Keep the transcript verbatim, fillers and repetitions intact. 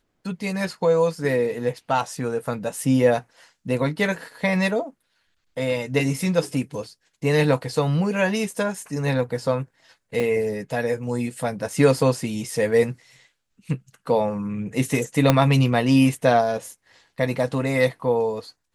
¿Tú tienes juegos del espacio, de fantasía, de cualquier género, eh, de distintos tipos? Tienes los que son muy realistas, tienes los que son eh, tal vez muy fantasiosos y se ven con este estilos más minimalistas, caricaturescos.